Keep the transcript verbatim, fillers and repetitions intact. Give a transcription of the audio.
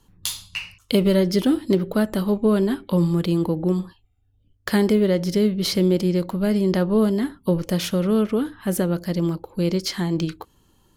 Ebiragiro nibikwataho boona omu muringo gumwe kandi ebiragiro ebi bishemereire kubarinda boona obutashororwa haza bakaremwa kuhwera ekihandiiko.